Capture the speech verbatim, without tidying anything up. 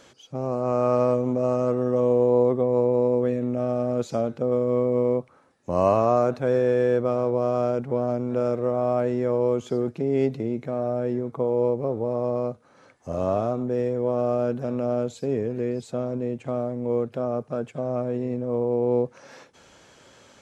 Sambarogo vinasato Vateva vadvandarayo sukhitika yuko bhava Ambevadana silisani chango tapachayino